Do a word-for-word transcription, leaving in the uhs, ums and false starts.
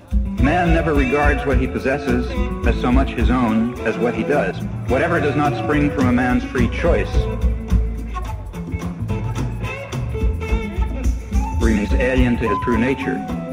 Man never regards what he possesses as so much his own as what he does. Whatever does not spring from a man's free choice remains alien to his true nature.